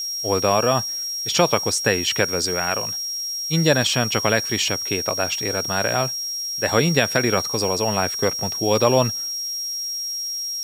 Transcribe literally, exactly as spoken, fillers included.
oldalra, és csatlakozz te is kedvező áron. Ingyenesen csak a legfrissebb két adást éred már el, de ha ingyen feliratkozol az onlifekör pont hu oldalon,